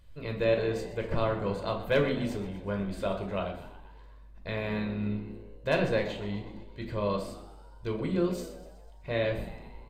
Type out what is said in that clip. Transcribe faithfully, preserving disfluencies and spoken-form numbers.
and that is the car goes up very easily when we start to drive. And that is actually because the wheels have